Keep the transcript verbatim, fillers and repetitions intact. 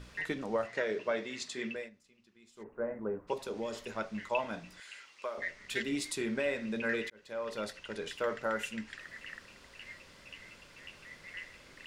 couldn't work out why these two men seemed to be so friendly, what it was they had in common. But to these two men, the narrator tells us, because it's third person,